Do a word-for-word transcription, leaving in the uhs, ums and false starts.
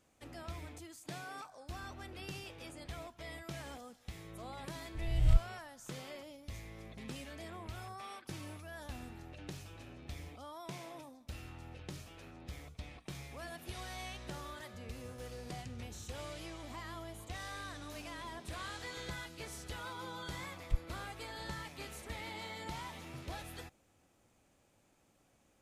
Going too slow. What we need is an open road. four hundred horses. You need a little room to run. Oh. Well, if you ain't gonna do it, let me show you how it's done. We got driving like it's stolen, parking like it's rented. What's the